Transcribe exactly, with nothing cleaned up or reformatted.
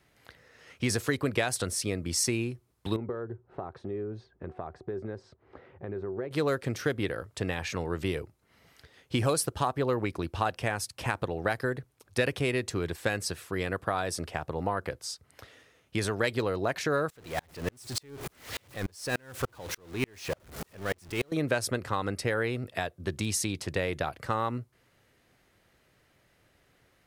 He's a frequent guest on C N B C, Bloomberg, Fox News, and Fox Business, and is a regular contributor to National Review. He hosts the popular weekly podcast Capital Record, dedicated to a defense of free enterprise and capital markets. He is a regular lecturer for the Acton Institute and the Center for Cultural Leadership, and writes daily investment commentary at the d c today dot com.